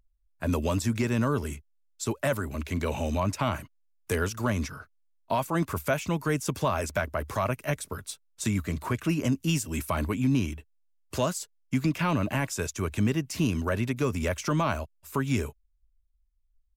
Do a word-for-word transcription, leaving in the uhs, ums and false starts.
And the ones who get in early so everyone can go home on time. There's Grainger, offering professional-grade supplies backed by product experts so you can quickly and easily find what you need. Plus, you can count on access to a committed team ready to go the extra mile for you.